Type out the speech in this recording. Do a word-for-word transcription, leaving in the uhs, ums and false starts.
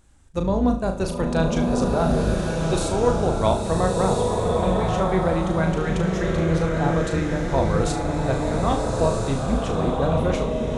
The moment that this pretension is abandoned, the sword will drop from our grasp, and we shall be ready to enter into treaties of amity and commerce that cannot but be mutually beneficial.